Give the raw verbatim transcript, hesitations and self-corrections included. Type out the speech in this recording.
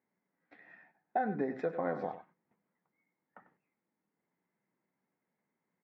Anda ay ttafeɣ iẓra?